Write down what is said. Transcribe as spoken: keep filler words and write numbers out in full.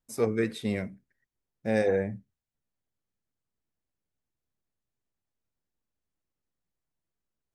Sorvetinho. É,